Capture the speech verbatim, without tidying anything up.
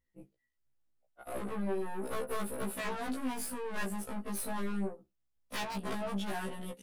Eu, eu, eu falo muito isso, às vezes, quando o pessoal tá migrando de área, né?